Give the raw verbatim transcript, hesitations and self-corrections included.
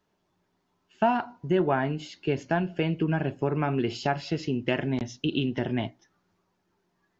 Fa deu anys que estan fent una reforma amb les xarxes internes i internet.